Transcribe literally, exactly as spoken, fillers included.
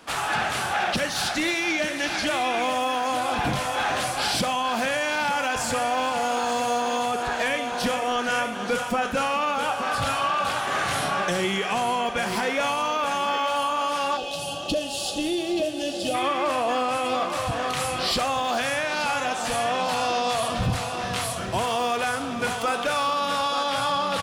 کشتی نجات شاه عرصات ای جانم به فدات ای آب حیات کشتی نجات شاه عرصات عالم به فدات